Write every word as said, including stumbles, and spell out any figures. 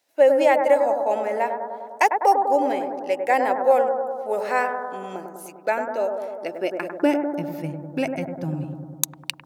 ƒe wuiadre xɔxɔme la, ekpɔ gome le Ghana bɔl ƒoha me zi gbãtɔ le ƒe akpe eve kple etɔ̃ me.